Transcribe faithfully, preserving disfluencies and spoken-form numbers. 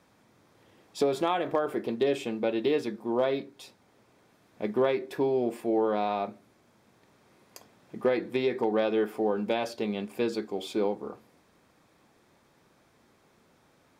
So it's not in perfect condition, but it is a great a great tool for uh, a great vehicle rather for investing in physical silver.